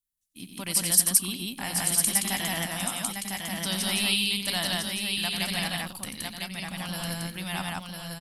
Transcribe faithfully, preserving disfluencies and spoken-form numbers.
Y por eso la escogí, además que la carrera era entonces ahí literal, la primera parte, la primera parte, la primera parte.